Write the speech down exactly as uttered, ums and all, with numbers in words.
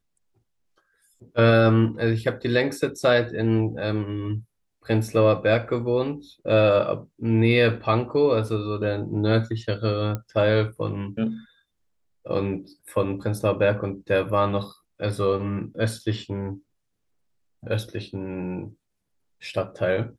Ähm, also ich habe die längste Zeit in ähm, Prenzlauer Berg gewohnt, äh, ab- Nähe Pankow, also so der nördlichere Teil von Ja. und von Prenzlauer Berg, und der war noch also im östlichen östlichen Stadtteil.